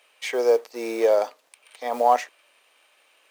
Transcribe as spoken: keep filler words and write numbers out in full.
Make sure that the uh, cam washer